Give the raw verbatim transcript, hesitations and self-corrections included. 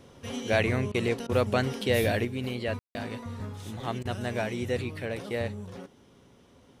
गाड़ियों के लिए पूरा बंद किया है, गाड़ी भी नहीं जाती आगे। हमने अपना गाड़ी इधर ही खड़ा किया है।